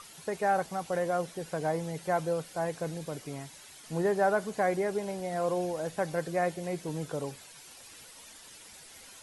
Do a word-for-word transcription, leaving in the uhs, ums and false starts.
उसे क्या रखना पड़ेगा, उसके सगाई में क्या व्यवस्थाएं करनी पड़ती हैं। मुझे ज़्यादा कुछ आइडिया भी नहीं है और वो ऐसा डट गया है कि नहीं तुम ही करो।